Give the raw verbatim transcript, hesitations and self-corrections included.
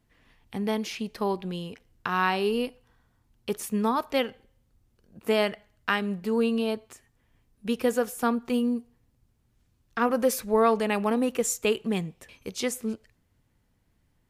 And then she told me, I, it's not that, that I'm doing it because of something out of this world and I want to make a statement. It's just,